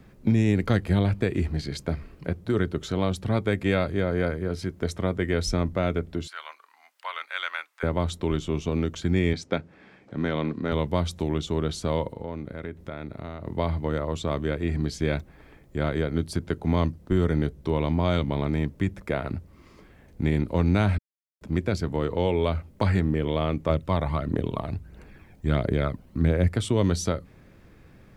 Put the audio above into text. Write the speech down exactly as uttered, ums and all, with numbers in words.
Niin, kaikkihan lähtee ihmisistä. Että yrityksellä on strategia ja, ja, ja sitten strategiassa on päätetty, siellä on paljon elementtejä, vastuullisuus on yksi niistä. Ja meillä on, meillä on vastuullisuudessa on, on erittäin äh, vahvoja, osaavia ihmisiä. Ja, ja nyt sitten kun mä oon pyörinyt tuolla maailmalla niin pitkään, niin on nähnyt, mitä se voi olla pahimmillaan tai parhaimmillaan. Ja, ja me ehkä Suomessa